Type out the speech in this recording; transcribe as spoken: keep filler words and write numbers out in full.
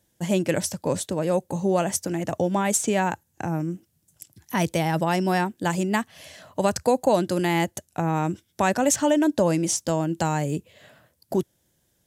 henkilöstä koostuva joukko huolestuneita omaisia, äm, äitejä ja vaimoja lähinnä, ovat kokoontuneet äh, paikallishallinnon toimistoon tai